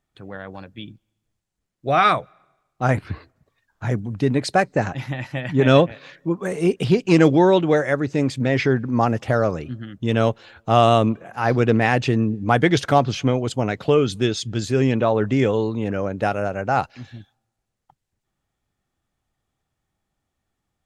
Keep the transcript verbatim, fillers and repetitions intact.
to where I want to be. Wow. I I didn't expect that, you know, in a world where everything's measured monetarily, mm-hmm. you know, um, I would imagine my biggest accomplishment was when I closed this bazillion dollar deal, you know, and da, da, da, da, da. Mm-hmm.